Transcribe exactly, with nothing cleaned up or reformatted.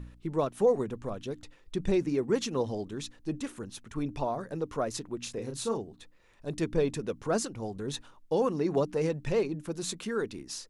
He brought forward a project to pay the original holders the difference between par and the price at which they had sold, and to pay to the present holders only what they had paid for the securities.